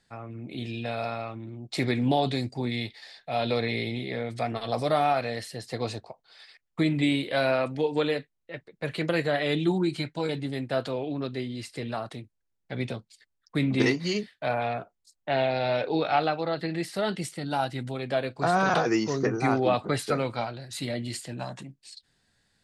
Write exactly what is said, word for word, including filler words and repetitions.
um, il, um, tipo il modo in cui uh, loro eh, vanno a lavorare, queste cose qua. Quindi eh, vu- vuole, eh, perché in pratica è lui che poi è diventato uno degli stellati, capito? Quindi Degli? eh, eh, u- ha lavorato in ristoranti stellati e vuole dare questo Ah, degli tocco in più stellati, a questo perfetto. locale, sì, agli stellati.